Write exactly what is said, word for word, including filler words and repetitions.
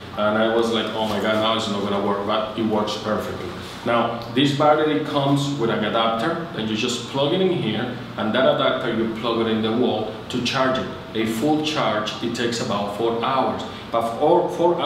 And I was like, oh my God, now it's not gonna work, but it works perfectly. Now, this battery comes with an adapter that you just plug it in here, and that adapter you plug it in the wall to charge it. A full charge, it takes about four hours. But for four